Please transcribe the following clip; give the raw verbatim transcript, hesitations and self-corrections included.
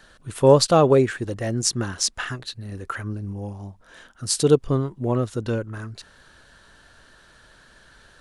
We forced our way through the dense mass packed near the Kremlin wall and stood upon one of the dirt mountains.